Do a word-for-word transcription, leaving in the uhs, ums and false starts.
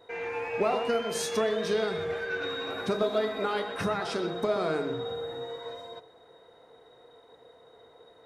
Welcome, stranger, to the late night crash and burn.